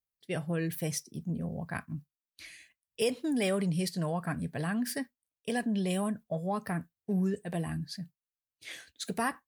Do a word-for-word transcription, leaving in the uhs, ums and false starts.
ved at holde fast i den i overgangen. Enten laver din hest en overgang i balance, eller den laver en overgang ude af balance. Du skal bare